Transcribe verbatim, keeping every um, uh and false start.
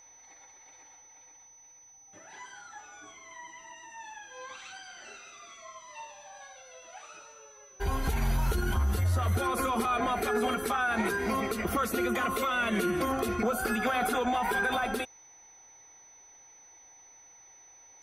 So I ball so hard, motherfuckers wanna find me. The first niggas gotta find me. What's fifty grand to a motherfucker like me?